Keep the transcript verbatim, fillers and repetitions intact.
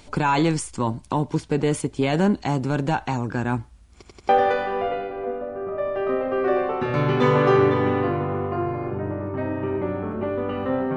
Kraljevstvo, opus pedeset jedan, Edvarda Elgara.